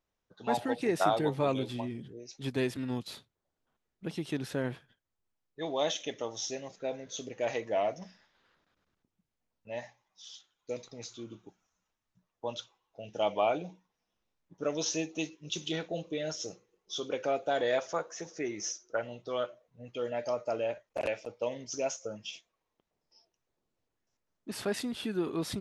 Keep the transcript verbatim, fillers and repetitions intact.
Vou tomar Mas um por que pouco esse d'água, intervalo comer alguma de, coisa. de dez minutos? Pra que que ele serve? Eu acho que é para você não ficar muito sobrecarregado, né? Tanto com estudo quanto com trabalho, e para você ter um tipo de recompensa sobre aquela tarefa que você fez, para não, tor não tornar aquela tarefa tão desgastante. Isso faz sentido. Eu